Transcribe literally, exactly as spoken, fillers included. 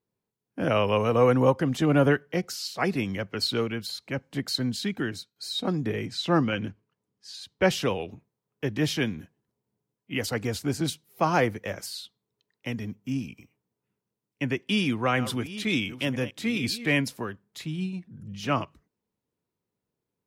Hello, hello, and welcome to another exciting episode of Skeptics and Seekers Sunday Sermon Special Edition. Yes, I guess this is five S and an E. And the E rhymes with T, and the T stands for T-Jump.